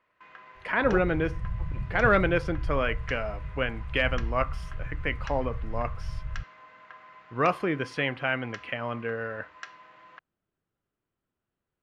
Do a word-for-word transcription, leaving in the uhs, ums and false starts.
Kind of reminiscent, kind of reminiscent to like uh, when Gavin Lux, I think they called up Lux roughly the same time in the calendar.